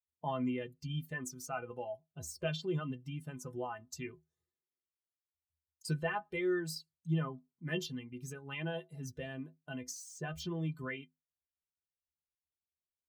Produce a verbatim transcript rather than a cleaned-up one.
on the uh, defensive side of the ball, especially on the defensive line too. So that bears, you know, mentioning because Atlanta has been an exceptionally great